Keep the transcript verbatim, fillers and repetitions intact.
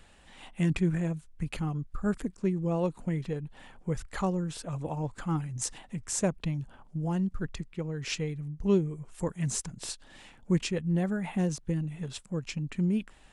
and to have become perfectly well acquainted with colors of all kinds, excepting one particular shade of blue, for instance, which it never has been his fortune to meet.